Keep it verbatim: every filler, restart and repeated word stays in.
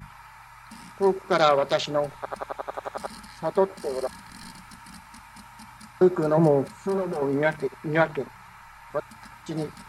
遠くから私の悟っておら歩くのも進むのも見分け見分け私に